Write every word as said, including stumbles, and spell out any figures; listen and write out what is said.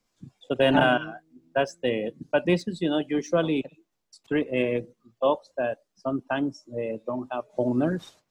So then uh, that's the, but this is, you know, usually street, uh, dogs that sometimes uh, don't have owners.